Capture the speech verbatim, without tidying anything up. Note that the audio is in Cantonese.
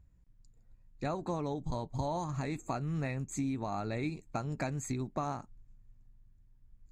有個老婆婆喺粉嶺志華里等緊小巴